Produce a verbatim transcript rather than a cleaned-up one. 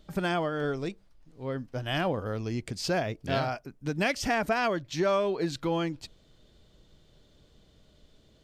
half an hour early, or an hour early, you could say. Yeah. Uh, the next half hour, Joe is going to